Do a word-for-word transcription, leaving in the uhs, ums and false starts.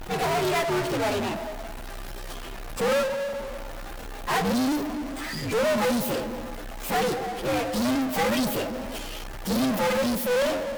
के बारे में जो अभी दो मई से सॉरी तीन फरवरी से तीन फरवरी से